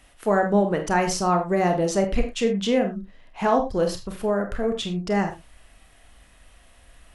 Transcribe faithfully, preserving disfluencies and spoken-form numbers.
For a moment I saw red as I pictured Jim, helpless before approaching death.